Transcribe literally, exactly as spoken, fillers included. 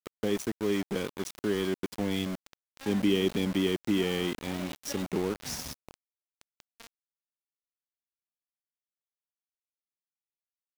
basically, that is created between the N B A, the N B A P A, and some dorks.